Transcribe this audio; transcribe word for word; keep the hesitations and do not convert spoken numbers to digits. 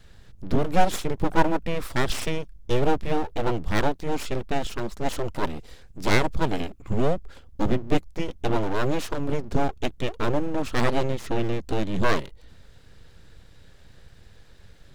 দুর্গের শিল্পকর্মটি ফার্সি, ইউরোপীয় এবং ভারতীয় শিল্পের সংশ্লেষণ করে, যার ফলে রূপ, অভিব্যক্তি এবং রঙে সমৃদ্ধ একটি অনন্য শাহজাহানি শৈলী তৈরি হয়।